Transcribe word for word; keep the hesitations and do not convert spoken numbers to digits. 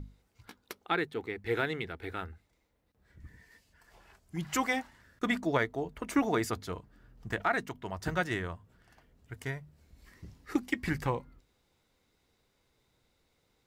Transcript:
아래쪽에 배관입니다. 배관. 위쪽에 흡입구가 있고 토출구가 있었죠. 근데 아래쪽도 마찬가지예요. 이렇게 흡기 필터